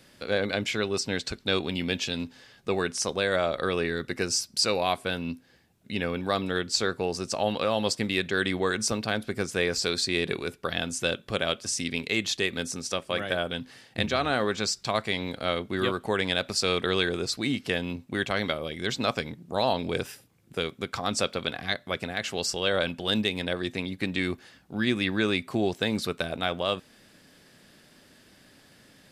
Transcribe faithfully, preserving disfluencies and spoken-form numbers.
I'm sure listeners took note when you mentioned the word Solera earlier, because so often, you know, in rum nerd circles, it's al- it almost can be a dirty word sometimes because they associate it with brands that put out deceiving age statements and stuff like right. that. And and John and I were just talking, uh, we were yep. recording an episode earlier this week, and we were talking about, like, there's nothing wrong with the the concept of an act, like an actual Solera and blending and everything. You can do really, really cool things with that. And I love